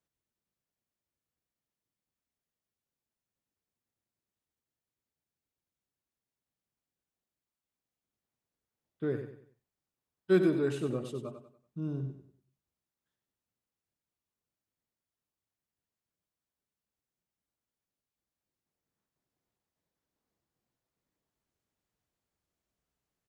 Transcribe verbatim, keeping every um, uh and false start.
对，对对对，是的是的，嗯。